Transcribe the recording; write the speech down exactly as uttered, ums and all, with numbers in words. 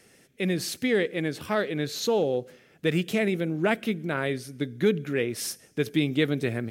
in his spirit, in his heart, in his soul, that he can't even recognize the good grace that's being given to him.